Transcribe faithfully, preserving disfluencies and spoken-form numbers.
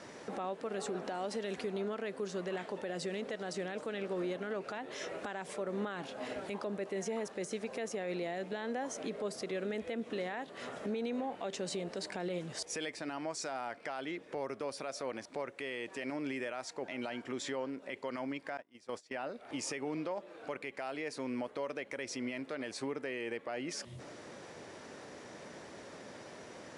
Pago por resultados en el que unimos recursos de la cooperación internacional con el gobierno local para formar en competencias específicas y habilidades blandas y posteriormente emplear mínimo ochocientos caleños. Seleccionamos a Cali por dos razones, porque tiene un liderazgo en la inclusión económica y social y segundo, porque Cali es un motor de crecimiento en el sur de, de país.